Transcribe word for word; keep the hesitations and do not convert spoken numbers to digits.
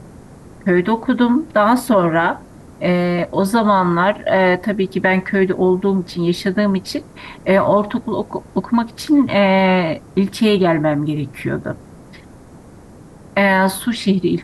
Köyde okudum. Daha sonra e, o zamanlar e, tabii ki ben köyde olduğum için, yaşadığım için e, ortaokul oku- okumak için e, ilçeye gelmem gerekiyordu. E, Suşehri